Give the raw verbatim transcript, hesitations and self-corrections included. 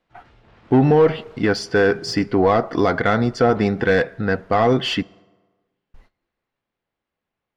Umori este situat la granița dintre Nepal și